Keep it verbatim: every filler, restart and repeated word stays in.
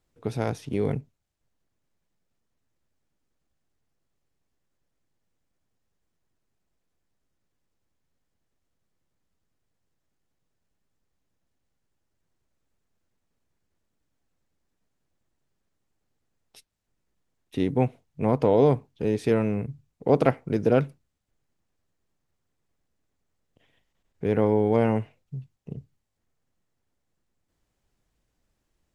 cosas así, bueno. Sí, pues, no todo, se hicieron otra, literal. Pero bueno,